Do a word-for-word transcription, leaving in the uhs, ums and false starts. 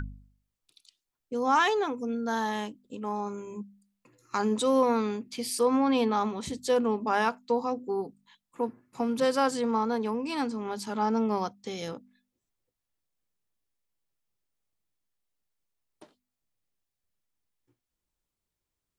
유아이는 근데 이런 안 좋은 뒷소문이나 뭐 실제로 마약도 하고 그런 범죄자지만은 연기는 정말 잘하는 것 같아요.